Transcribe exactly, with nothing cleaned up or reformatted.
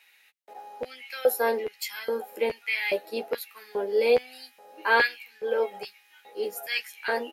Juntos han luchado frente a equipos como Lenny and Lovely y Sex and